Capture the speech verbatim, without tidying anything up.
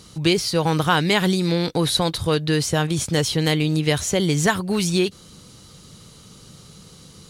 B se rendra à Merlimont, au centre de service national universel Les Argousiers.